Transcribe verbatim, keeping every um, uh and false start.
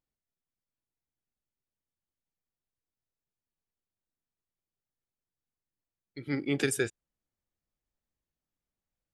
Uhum, entristece.